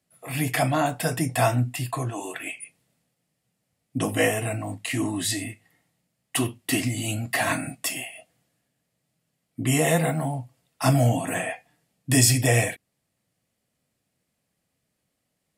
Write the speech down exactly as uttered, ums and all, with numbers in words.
ricamata di tanti colori, dov'erano chiusi tutti gli incanti. Vi erano amore, desideri,